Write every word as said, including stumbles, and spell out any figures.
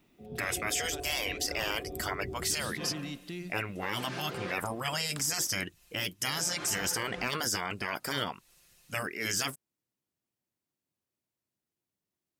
Ghostbusters games and comic book series. And while the book never really existed, it does exist on Amazon dot com. There is a